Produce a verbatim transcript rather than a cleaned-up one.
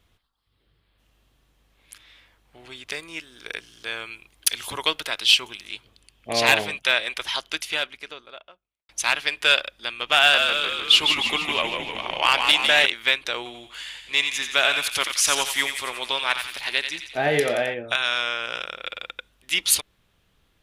وتاني ال ال الخروجات بتاعت الشغل دي، مش عارف اه. انت انت اتحطيت فيها قبل كده ولا لا؟ بس عارف انت لما بقى الشغل كله او او أو عاملين بقى ايفنت او ننزل بقى نفطر سوا في يوم في رمضان، عارف انت الحاجات دي. ايوه ايوه. آه دي